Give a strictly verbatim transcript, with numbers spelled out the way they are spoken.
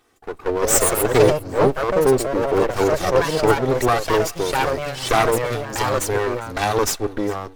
Okay, nope. Those people, those had a short little black list. Shadow King's on there. Malice would be on